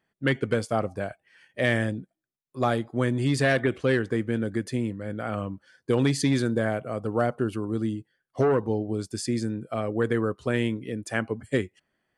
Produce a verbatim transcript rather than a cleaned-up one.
make the best out of that. And like when he's had good players, they've been a good team. And um, the only season that uh, the Raptors were really horrible was the season uh, where they were playing in Tampa Bay.